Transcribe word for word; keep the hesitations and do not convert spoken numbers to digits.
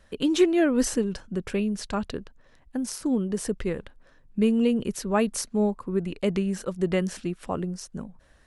The engineer whistled, the train started, and soon disappeared, mingling its white smoke with the eddies of the densely falling snow.